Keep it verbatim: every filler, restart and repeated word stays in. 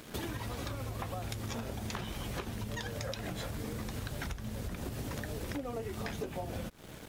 You know, like it cost the ball.